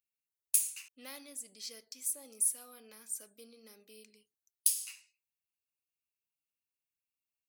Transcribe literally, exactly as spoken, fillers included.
Nane zidisha tisa ni sawa na sabini na mbili.